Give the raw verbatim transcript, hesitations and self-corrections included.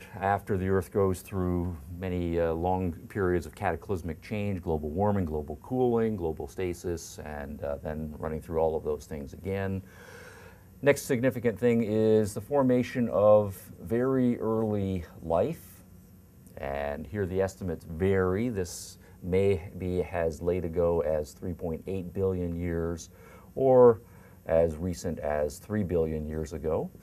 after the Earth goes through many uh, long periods of cataclysmic change, global warming, global cooling, global stasis, and uh, then running through all of those things again. Next significant thing is the formation of very early life, and here the estimates vary. This may be as late ago as three point eight billion years, or as recent as three billion years ago.